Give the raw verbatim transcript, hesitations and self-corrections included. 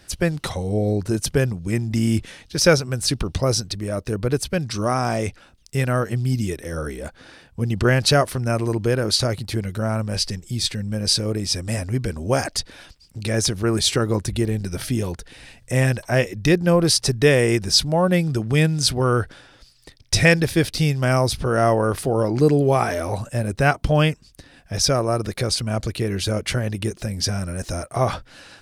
It's been cold. It's been windy. It just hasn't been super pleasant to be out there, but it's been dry in our immediate area. When you branch out from that a little bit, I was talking to an agronomist in eastern Minnesota. He said, man, we've been wet. You guys have really struggled to get into the field. And I did notice today, this morning, the winds were ten to fifteen miles per hour for a little while. And at that point, I saw a lot of the custom applicators out trying to get things on. And I thought, oh,